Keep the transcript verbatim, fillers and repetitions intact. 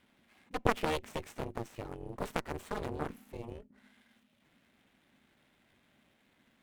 e poi c'è XXXTentacion, questa canzone Morphine